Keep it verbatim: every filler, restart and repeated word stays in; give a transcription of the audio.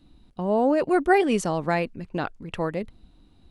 "Oh, it were Brayley's all right," McNutt retorted.